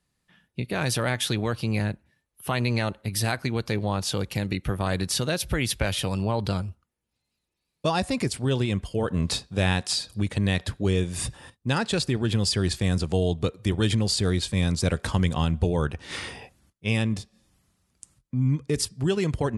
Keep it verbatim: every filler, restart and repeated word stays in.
You guys are actually working at finding out exactly what they want so it can be provided. So that's pretty special and well done. Well, I think it's really important that we connect with not just the original series fans of old, but the original series fans that are coming on board. And it's really important